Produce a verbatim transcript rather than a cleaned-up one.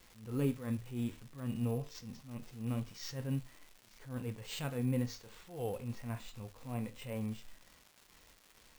the Labour M P for Brent North since nineteen ninety-seven. He's currently the Shadow Minister for International Climate Change.